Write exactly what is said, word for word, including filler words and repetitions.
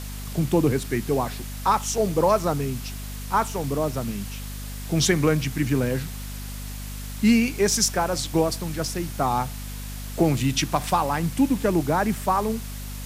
com todo respeito, eu acho assombrosamente, assombrosamente, com semblante de privilégio. E esses caras gostam de aceitar convite para falar em tudo que é lugar e falam